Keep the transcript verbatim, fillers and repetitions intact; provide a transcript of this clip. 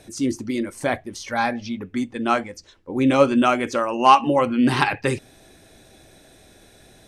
It seems to be an effective strategy to beat the Nuggets, but we know the Nuggets are a lot more than that. They